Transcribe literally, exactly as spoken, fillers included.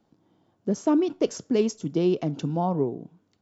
the summit takes place today and tomorrow